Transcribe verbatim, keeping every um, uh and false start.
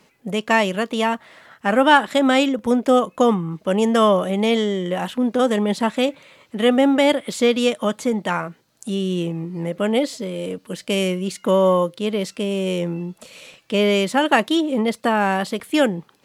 dkirratia arroba gmail punto com, poniendo en el asunto del mensaje Remember Serie ochenta. Y me pones eh, pues qué disco quieres que, que salga aquí en esta sección.